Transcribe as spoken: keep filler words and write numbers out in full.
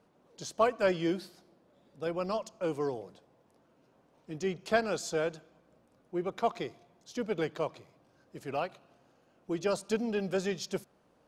Despite their youth, they were not overawed. Indeed, Kenner said, "We were cocky, stupidly cocky, if you like. We just didn't envisage defeat."